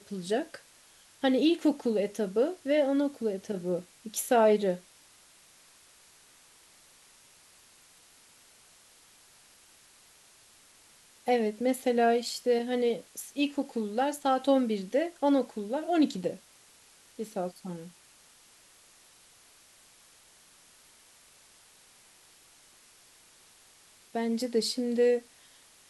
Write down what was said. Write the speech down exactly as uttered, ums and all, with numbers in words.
yapılacak. Hani ilkokul etabı ve anaokulu etabı ikisi ayrı. Evet, mesela işte hani ilkokullular saat on birde, anaokullular on ikide. Bir saat sonra. Bence de şimdi